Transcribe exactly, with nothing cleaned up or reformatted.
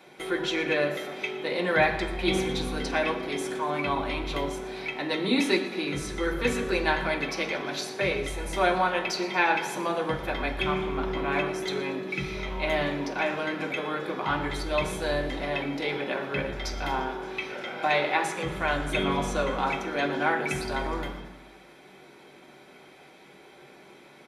For Judith, the interactive piece, which is the title piece, Calling All Angels, and the music piece, we're physically not going to take up much space, and so I wanted to have some other work that might complement what I was doing. And I learned of the work of Anders Nilsson and David Everett uh, by asking friends, and also uh, through emin artists dot org.